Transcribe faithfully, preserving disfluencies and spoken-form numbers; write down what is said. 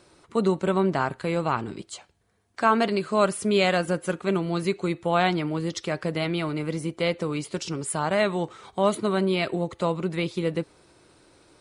pod upravom Darka Jovanovića. Kamerni hor smjera za crkvenu muziku i pojanje Muzičke akademije Univerziteta u Istočnom Sarajevu osnovan je u oktobru dve hiljade